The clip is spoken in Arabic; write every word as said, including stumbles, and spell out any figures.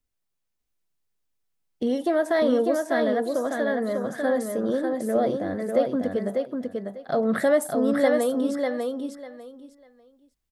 يجي مثلا يجي يبص مثلا على نفسه يبص على مثلا نفسه من مثلا خمس من سنين خمس اللي هو ايه ده، سنين انا اللي هو ازاي ايه كنت ده، انا كده؟ ازاي كنت كده؟ او من خمس او من سنين لما خمس يجي سنين لما يجي